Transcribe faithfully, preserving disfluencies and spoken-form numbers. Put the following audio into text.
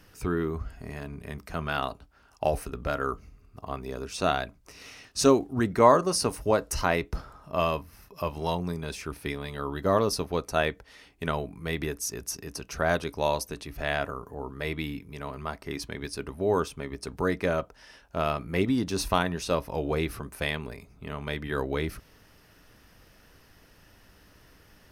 through and, and come out all for the better on the other side. So regardless of what type of of loneliness you're feeling, or regardless of what type, you know, maybe it's it's it's a tragic loss that you've had, or or maybe, you know, in my case, maybe it's a divorce, maybe it's a breakup, uh, maybe you just find yourself away from family, you know, maybe you're away from